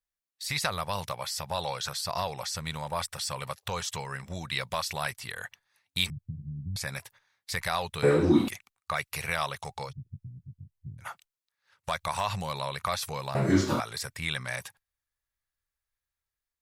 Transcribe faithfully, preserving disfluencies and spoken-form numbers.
Sisällä valtavassa valoisassa aulassa minua vastassa olivat Toy Storyn Woody ja Buzz Lightyear, ihmiset sekä autojen huiki, kaikki reaalikokoisina. Vaikka hahmoilla oli kasvoillaan ystävälliset ilmeet,